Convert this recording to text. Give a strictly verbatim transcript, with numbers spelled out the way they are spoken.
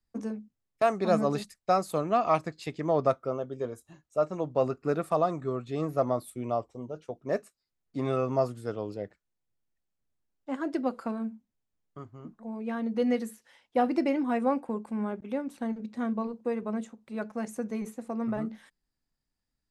Anladım. Sen biraz Anladım. alıştıktan sonra artık çekime odaklanabiliriz. Zaten o balıkları falan göreceğin zaman suyun altında çok net, inanılmaz güzel olacak. E hadi bakalım. Hı hı. O yani deneriz. Ya bir de benim hayvan korkum var biliyor musun? Hani bir tane balık böyle bana çok yaklaşsa değse Hı falan hı. ben